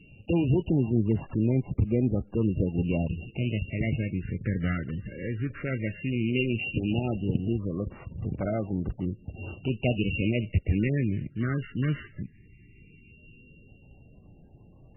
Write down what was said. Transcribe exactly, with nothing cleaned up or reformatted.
Em ritmos de investimentos, podemos até-nos orgulhar. Quando a palavra de ser verdade, existe algo assim meio estimado a nível para algo que tudo está direcionado para o mas nós